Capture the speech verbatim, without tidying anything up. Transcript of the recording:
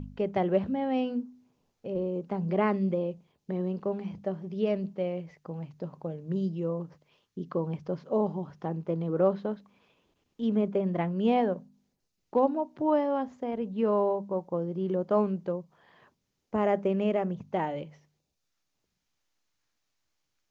que tal vez me ven eh, tan grande, me ven con estos dientes, con estos colmillos y con estos ojos tan tenebrosos y me tendrán miedo. ¿Cómo puedo hacer yo, cocodrilo tonto, para tener amistades?